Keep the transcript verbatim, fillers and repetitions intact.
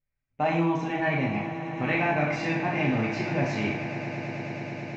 失敗を恐れないでね。それが学習過程の一部だし。